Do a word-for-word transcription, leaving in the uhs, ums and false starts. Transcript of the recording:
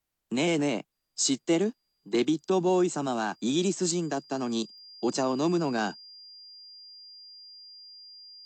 ねえねえ、知ってる？デビッド・ボーイ様はイギリス人だったのに、お茶を飲むのが